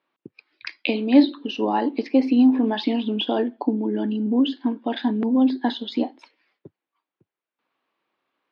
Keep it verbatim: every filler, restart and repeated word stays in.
El més usual és que siguin formacions d'un sol cumulonimbus amb força núvols associats.